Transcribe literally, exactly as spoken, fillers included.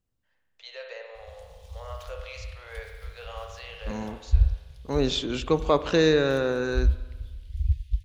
Puis là, ben, mon, mon entreprise peut, peut grandir euh, Mm. comme ça. Oui, je, je comprends. Après, euh,